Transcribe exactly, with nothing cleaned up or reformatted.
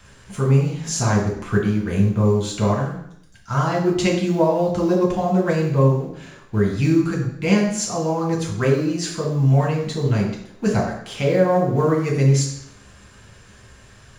For me, sighed the pretty Rainbow's daughter, I would take you all to live upon the rainbow, where you could dance along its rays from morning till night, without a care or worry of any